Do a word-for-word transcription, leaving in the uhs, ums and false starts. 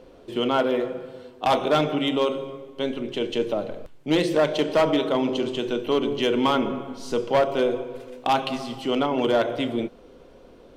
gestionare a granturilor pentru cercetare. Nu este acceptabil ca un cercetător german să poată achiziționa un reactiv în